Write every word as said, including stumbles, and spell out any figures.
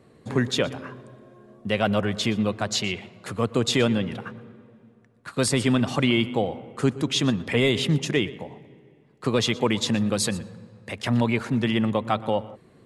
볼지어다. 내가 너를 지은 것 같이 그것도 지었느니라. 그것의 힘은 허리에 있고 그 뚝심은 배의 힘줄에 있고 그것이 꼬리치는 것은 백향목이 흔들리는 것 같고